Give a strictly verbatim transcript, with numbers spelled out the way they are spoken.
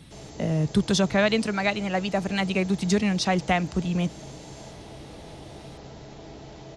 eh, tutto ciò che aveva dentro, e magari nella vita frenetica di tutti i giorni non c'hai il tempo di mettere